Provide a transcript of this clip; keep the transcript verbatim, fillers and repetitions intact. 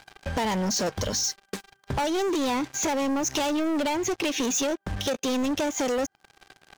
para nosotros. Hoy en día sabemos que hay un gran sacrificio que tienen que hacer los